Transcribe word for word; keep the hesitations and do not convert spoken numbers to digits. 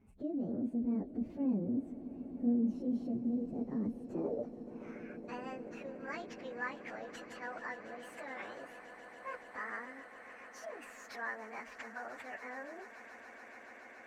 Misgivings about the friends whom she should meet at Austin, and who might be likely to tell ugly stories. But, uh, she was strong enough to hold her own.